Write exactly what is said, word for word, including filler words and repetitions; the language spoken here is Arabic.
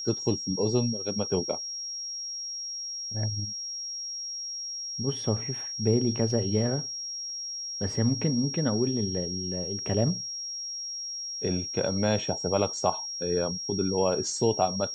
تدخل في الاذن من غير ما توجع؟ آه، بص، هو في في بالي كذا إجابة، بس هي ممكن ممكن أقول ال ال الكلام. الك... ماشي، هحسبها لك صح. هي المفروض اللي هو الصوت عامه.